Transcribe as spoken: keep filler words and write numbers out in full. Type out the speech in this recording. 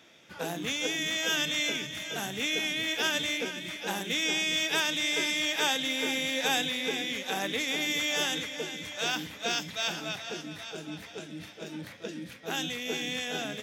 Ali, Ali, Ali, Ali, Ali, Ali, Ali, Ali, Ali, Ali, ah, ah, ah, Ali, Ali, Ali.